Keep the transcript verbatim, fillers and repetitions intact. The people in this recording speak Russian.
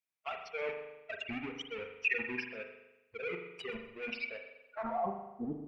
Отсюда очевидно, что чем выше рейд, тем больше команд